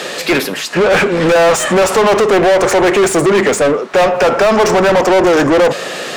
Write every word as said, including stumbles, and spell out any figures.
Skirsim šitą. Nes, nes tuo metu tai buvo toks labai keistas dalykas. Ten, ten, ten, ten žmonėm atrodo, jeigu yra